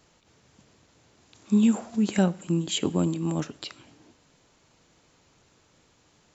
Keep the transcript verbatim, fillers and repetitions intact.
нихуя вы ничего не можете